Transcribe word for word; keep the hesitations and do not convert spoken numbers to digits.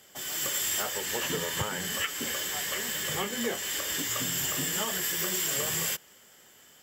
I put most of them mine. How did you? No, this is